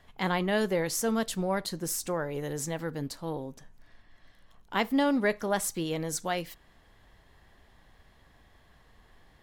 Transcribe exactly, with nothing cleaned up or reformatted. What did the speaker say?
and I know there is so much more to the story that has never been told. I've known Rick Gillespie and his wife